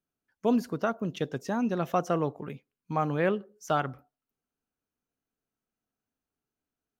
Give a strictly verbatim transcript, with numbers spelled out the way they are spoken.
Vom discuta cu un cetățean de la fața locului, Manuel Zarb.